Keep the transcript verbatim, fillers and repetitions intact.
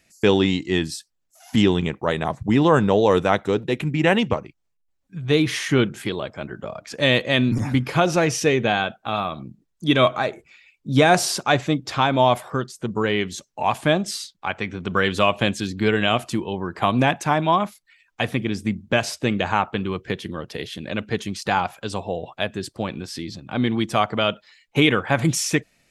Philly is feeling it right now. If Wheeler and Nola are that good, they can beat anybody. They should feel like underdogs. And, and yeah. because I say that, um, you know, I, yes, I think time off hurts the Braves offense. I think that the Braves offense is good enough to overcome that time off. I think it is the best thing to happen to a pitching rotation and a pitching staff as a whole at this point in the season. I mean, we talk about Hader having six